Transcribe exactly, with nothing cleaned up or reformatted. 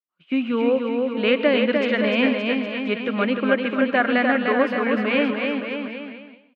ஐயோ லேட்டா எந்திரிச்சிட்டனே, எட்டு மணிக்குள்ள டிஃபன் தரலன்னா டோஸ் விழுமே.